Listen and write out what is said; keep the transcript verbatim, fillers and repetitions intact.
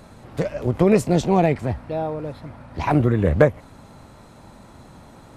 وتونسنا شنو رايك فيها؟ لا ولا سمح. الحمد لله. باهي.